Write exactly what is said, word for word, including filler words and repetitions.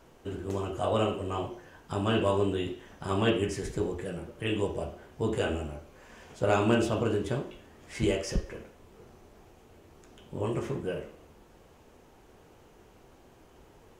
మనం కావాలనుకున్నాం, ఆ అమ్మాయి బాగుంది, ఆ అమ్మాయి డీటెయిల్స్ ఇస్తే ఓకే అన్నాడు. వేణుగోపాల్ ఓకే అన్నాడు. సరే ఆ అమ్మాయిని సంప్రదించాం. She accepted. Wonderful girl.